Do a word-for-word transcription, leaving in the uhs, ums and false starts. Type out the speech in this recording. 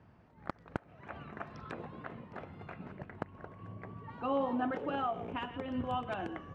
Goal number twelve, Catherine Blogrund.